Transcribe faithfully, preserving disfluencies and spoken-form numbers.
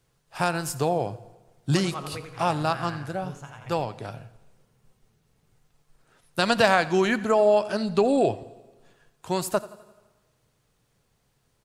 Herrens dag, lik alla andra dagar. Nej, men det här går ju bra ändå. Konstaterar